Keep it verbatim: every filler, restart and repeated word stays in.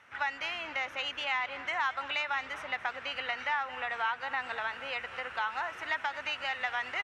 வந்து இந்த செய்தியை அறிந்து அவங்களே வந்து சில பகுதிகளிலேருந்து அவங்களோட வாகனங்களை வந்து எடுத்திருக்காங்க. சில பகுதிகளில் வந்து